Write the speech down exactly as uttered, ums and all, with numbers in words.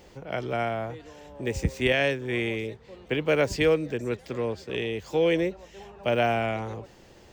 a las necesidades de preparación de nuestros eh, jóvenes para